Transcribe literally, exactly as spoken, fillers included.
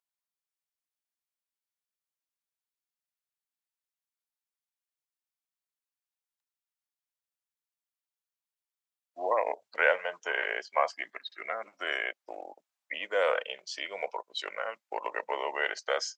Wow, realmente es más que impresionante tu vida en sí como profesional. Por lo que puedo ver, estás